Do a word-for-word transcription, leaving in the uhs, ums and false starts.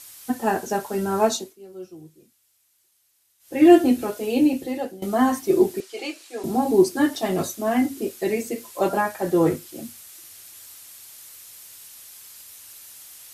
za kojima vaše tijelo žudi. Prirodni proteini i prirodne masti u pikiritiju mogu značajno smanjiti rizik od raka dojke.